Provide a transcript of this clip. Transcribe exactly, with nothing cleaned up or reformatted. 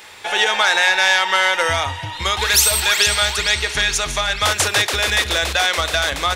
For your mind and I am murderer. Murder this up, live your mind to make you feel so fine. Man, so nickel and nickel and dime a dime.